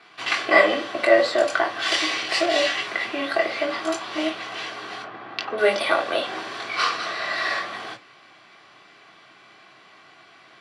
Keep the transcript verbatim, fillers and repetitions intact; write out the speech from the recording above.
and go so back. So you guys can help me. Really help me.